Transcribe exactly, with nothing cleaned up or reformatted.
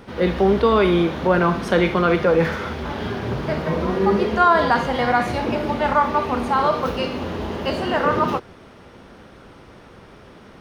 el punto y bueno, salir con la victoria. Te pregunto un poquito en la celebración, que fue un error no forzado, porque es el error no forzado.